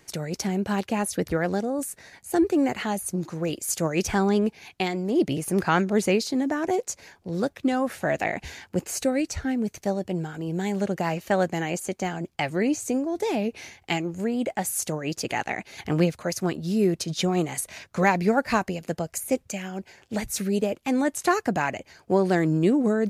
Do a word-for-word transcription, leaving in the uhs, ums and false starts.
Storytime podcast with your littles, something that has some great storytelling and maybe some conversation about it? Look no further. With Storytime with Philip and Mommy, my little guy Philip and I sit down every single day and read a story together. And we, of course, want you to join us. Grab your copy of the book, sit down, let's read it, and let's talk about it. We'll learn new words